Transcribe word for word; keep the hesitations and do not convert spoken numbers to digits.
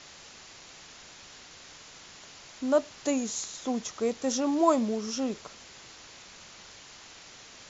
на ты сучка это же мой мужик